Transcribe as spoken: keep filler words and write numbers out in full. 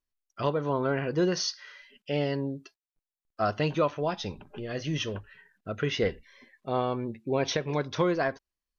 I hope everyone learned how to do this, and uh, thank you all for watching. You know, as usual, I appreciate it. Um, if you want to check more tutorials, I have